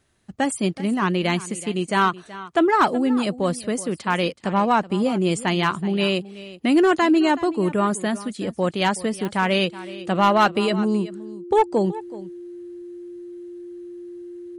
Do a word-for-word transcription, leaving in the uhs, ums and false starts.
အပတ်စဉ်တင်းလာနေတိုင်းစစ်ဆေးနေကြသမရဦးဝင်းမြင့်အပေါ်ဆွဲဆိုထားတဲ့တဘာဝဘေးရန်ရဲ့ဆိုင်ရာအမှုနဲ့နိုင်ငံတော်တိုင်ပင်ခံပုဂ္ဂိုလ်ဒေါ်အောင်ဆန်းစုကြည်အပေါ်တရားစွဲဆိုထားတဲ့တဘာဝဘေးအမှုပို့ကုန်